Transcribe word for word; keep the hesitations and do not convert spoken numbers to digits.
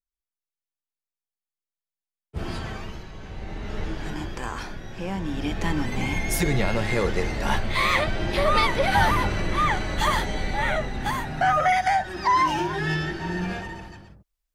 部屋に入れたのね。すぐにあの部屋を出るんだ。やめてよ。ごめんなさい。